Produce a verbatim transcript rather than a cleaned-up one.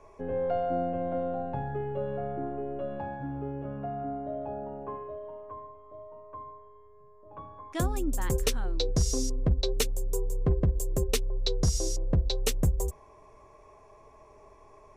Going back home.